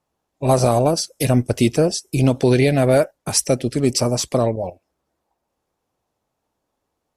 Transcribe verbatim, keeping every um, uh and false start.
Les ales eren petites i no podrien haver estat utilitzades per al vol.